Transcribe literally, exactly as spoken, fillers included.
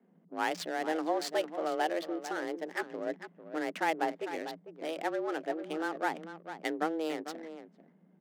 Why, sir, I done a whole slate full of letters and signs, and afterward, when I tried by figures, they every one of them came out right, and brung the answer.